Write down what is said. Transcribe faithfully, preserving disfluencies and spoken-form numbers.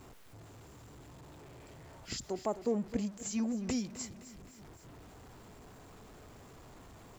что потом прийти убить